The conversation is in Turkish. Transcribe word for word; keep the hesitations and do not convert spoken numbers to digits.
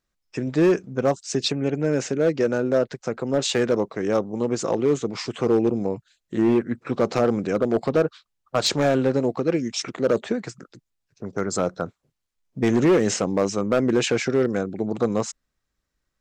Şimdi draft seçimlerinde mesela genelde artık takımlar şeye de bakıyor. Ya bunu biz alıyoruz da bu şutör olur mu? İyi üçlük atar mı diye. Adam o kadar kaçma yerlerden o kadar iyi üçlükler atıyor ki şutörü zaten. Deliriyor insan bazen. Ben bile şaşırıyorum yani. Bunu burada nasıl?